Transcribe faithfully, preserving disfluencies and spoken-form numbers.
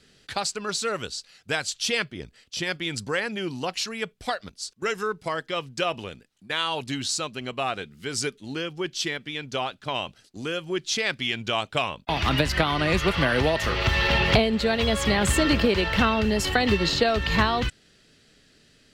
customer service. That's Champion. Champion's brand new luxury apartments. River Park of Dublin. Now do something about it. Visit live with champion dot com. live with champion dot com. I'm Vince Colonnese with Mary Walter. And joining us now, syndicated columnist, friend of the show, Cal